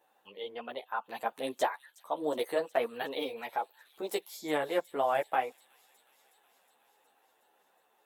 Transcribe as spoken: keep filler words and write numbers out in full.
ผมเองยังไม่ได้อัพนะครับเนื่องจากข้อมูลในเครื่องเต็มนั่นเองนะครับเพิ่งจะเคลียร์เรียบร้อยไป